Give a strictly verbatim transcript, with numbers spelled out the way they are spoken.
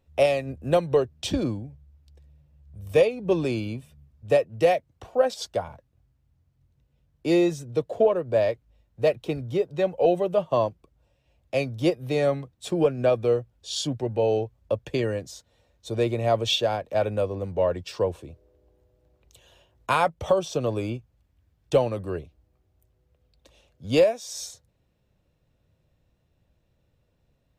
And number two, they believe that Dak Prescott is the quarterback that can get them over the hump and get them to another Super Bowl appearance so they can have a shot at another Lombardi trophy. I personally don't agree. Yes,